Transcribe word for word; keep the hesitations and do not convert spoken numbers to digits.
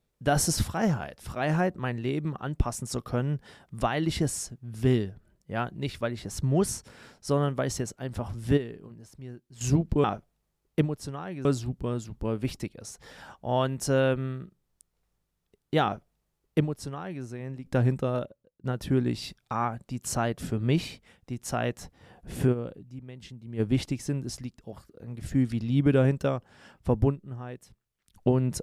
Das ist Freiheit. Freiheit, mein Leben anpassen zu können, weil ich es will. Ja, nicht, weil ich es muss, sondern weil ich es jetzt einfach will und es mir super emotional gesagt super, super wichtig ist. Und ähm, ja, emotional gesehen liegt dahinter natürlich A, die Zeit für mich, die Zeit für die Menschen, die mir wichtig sind. Es liegt auch ein Gefühl wie Liebe dahinter, Verbundenheit und